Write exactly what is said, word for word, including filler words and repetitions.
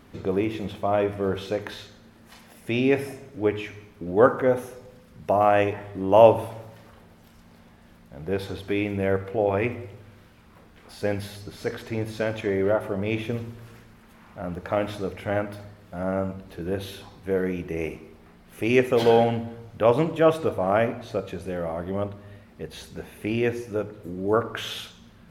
Galatians five verse six, faith which worketh by love. And this has been their ploy since the sixteenth century Reformation and the Council of Trent and to this very day. Faith alone doesn't justify, such is their argument. It's the faith that works